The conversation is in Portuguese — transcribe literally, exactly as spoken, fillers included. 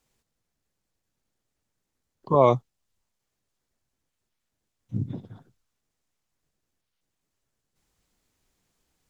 Qual?